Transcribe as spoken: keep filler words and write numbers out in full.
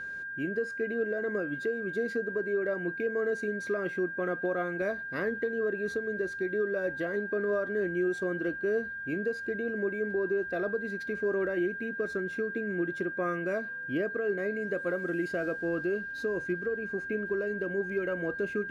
இந்த ஸ்கெடியூல்ல நம்ம விஜய் விஜய் சேதுபதியோட முக்கியமான சீன்ஸ்லாம் ஷூட் பண்ண போறாங்க. ஆண்டனி வர்கீஸும் இந்த ஸ்கெடியூல்ல ஜாயின் பண்ணுவார்னு நியூஸ் வந்திருக்கு. இந்த ஸ்கெடியூல் முடியும் போது தளபதி சிக்ஸ்டி ஃபோரோட eighty percent shooting முடிச்சிருப்பாங்க. April nine இந்த படம் ரிலீஸ் ஆக போகுது. ஸோ பிப்ரவரி பிப்டீன் குள்ள இந்த மூவியோட மொத்த ஷூட்டிங்